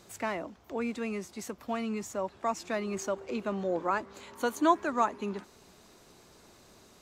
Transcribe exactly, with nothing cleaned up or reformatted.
scale. All you're doing is disappointing yourself, frustrating yourself even more, right? So it's not the right thing to